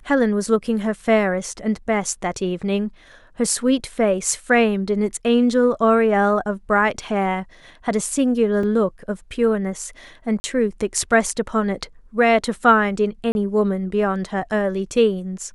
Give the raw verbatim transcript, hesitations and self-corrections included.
Helen was looking her fairest and best that evening. Her sweet face, framed in its angel aureole of bright hair, had a singular look of pureness and truth expressed upon it, rare to find in any woman beyond her early teens.